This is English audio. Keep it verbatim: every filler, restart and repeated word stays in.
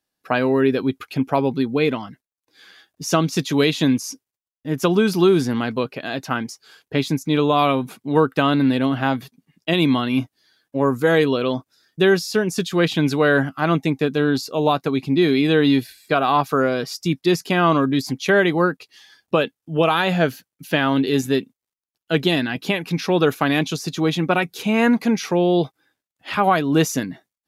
priority that we can probably wait on. Some situations, it's a lose-lose in my book at times. Patients need a lot of work done and they don't have any money or very little. There's certain situations where I don't think that there's a lot that we can do. Either you've got to offer a steep discount or do some charity work. But what I have found is that, again, I can't control their financial situation, but I can control how I listen.